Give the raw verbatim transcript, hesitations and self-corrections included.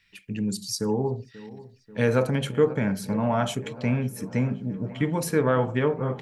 tipo de música que você ouve, é exatamente o que eu penso. Eu não acho que tem, se tem, o que você vai ouvir é o